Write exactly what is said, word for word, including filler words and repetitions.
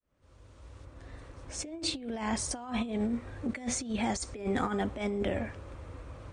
Since you last saw him, Gussie has been on a bender.